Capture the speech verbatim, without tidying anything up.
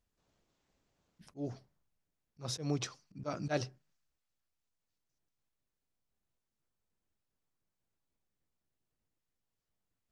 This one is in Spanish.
Uh, no sé mucho. Da- dale.